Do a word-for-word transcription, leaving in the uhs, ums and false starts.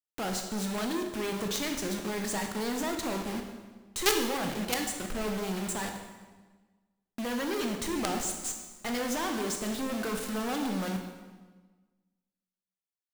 First was one in three of the chances were exactly as I told him, two to one against the pearl being inside. There remained two busts, and it was obvious that he would go for the London one.